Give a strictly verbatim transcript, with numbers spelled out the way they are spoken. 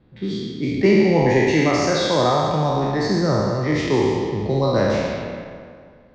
e tem como objetivo assessorar um tomador de decisão, um gestor, um comandante.